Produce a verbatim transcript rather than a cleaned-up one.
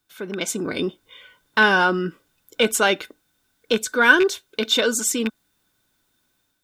for the missing ring. Um, it's like, it's grand. It shows the scene